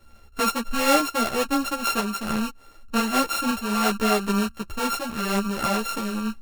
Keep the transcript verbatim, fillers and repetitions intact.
His appearance when open to the sunshine, and helps him to lie bare beneath the piercing eyes we all see.